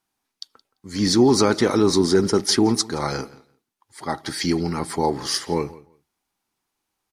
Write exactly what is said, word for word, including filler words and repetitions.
Wieso seid ihr alle so sensationsgeil? fragte Fiona vorwurfsvoll.